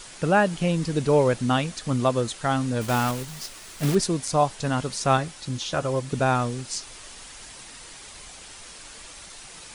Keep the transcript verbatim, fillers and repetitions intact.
The lad came to the door at night when lovers crowned their vows, and whistled soft and out of sight in shadow of the boughs.